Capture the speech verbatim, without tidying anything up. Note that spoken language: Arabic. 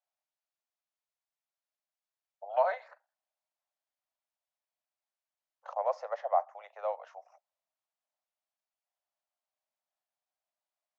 والله! خلاص يا باشا ابعته لي كده وابقى اشوفه.